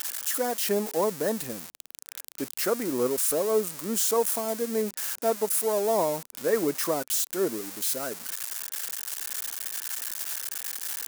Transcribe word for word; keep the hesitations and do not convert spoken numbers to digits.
scratch him, or bend him. The chubby little fellows grew so fond of me that before long they would trot sturdily beside me.